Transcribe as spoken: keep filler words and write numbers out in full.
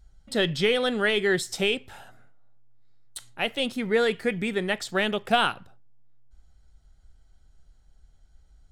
To Jalen Reagor's tape, I think he really could be the next Randall Cobb.